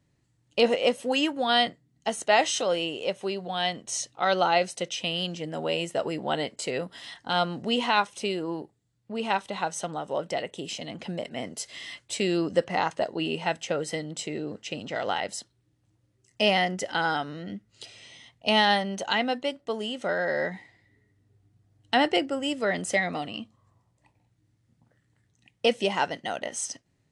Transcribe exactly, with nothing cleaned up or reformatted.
if if we want, especially if we want our lives to change in the ways that we want it to, um, we have to we have to have some level of dedication and commitment to the path that we have chosen to change our lives. And um, and I'm a big believer. I'm a big believer in ceremony. If you haven't noticed.